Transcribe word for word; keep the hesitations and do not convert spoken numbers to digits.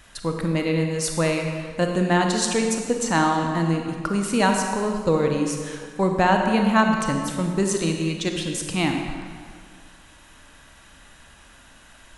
were committed in this way that the magistrates of the town and the ecclesiastical authorities forbade the inhabitants from visiting the Egyptians' camp.